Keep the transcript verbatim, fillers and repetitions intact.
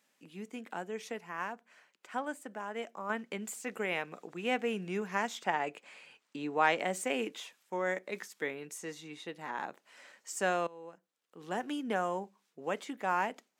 you think others should have, tell us about it on Instagram. We have a new hashtag, E Y S H, for experiences you should have. So let me know what you got